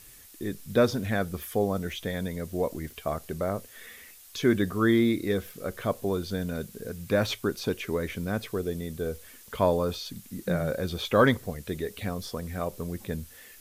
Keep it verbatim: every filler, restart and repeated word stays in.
it doesn't have the full understanding of what we've talked about. To a degree, if a couple is in a, a desperate situation, that's where they need to call us uh, as a starting point to get counseling help, and we can